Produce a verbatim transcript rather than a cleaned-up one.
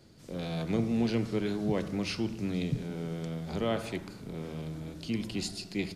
Ми можемо коригувати маршрутний графік, кількість тих